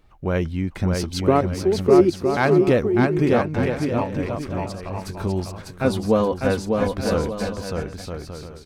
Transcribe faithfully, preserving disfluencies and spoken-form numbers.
where you can where subscribe, you can subscribe, subscribe and get weekly updates, updates, updates, articles, as well as well episodes. episodes.